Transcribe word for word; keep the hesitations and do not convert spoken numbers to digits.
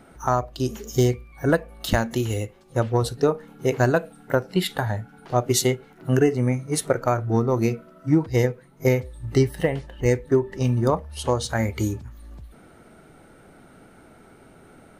आपकी एक अलग ख्याति है या बोल सकते हो एक अलग प्रतिष्ठा है। तो आप इसे अंग्रेजी में इस प्रकार बोलोगे, you have a different repute in your society.